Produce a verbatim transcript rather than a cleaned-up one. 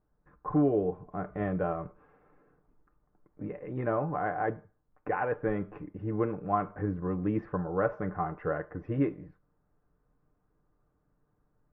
cool. Uh, and, um, yeah, you know, I, I got to think he wouldn't want his release from a wrestling contract because he